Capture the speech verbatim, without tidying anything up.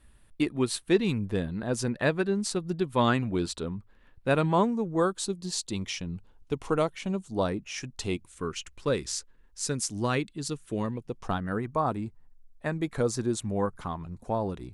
It was fitting, then, as an evidence of the divine wisdom, that among the works of distinction the production of light should take first place, since light is a form of the primary body, and because it is more common quality.